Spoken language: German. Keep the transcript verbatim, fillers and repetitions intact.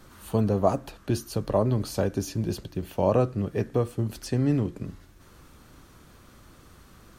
Von der Watt- bis zur Brandungsseite sind es mit dem Fahrrad nur etwa fünfzehn Minuten.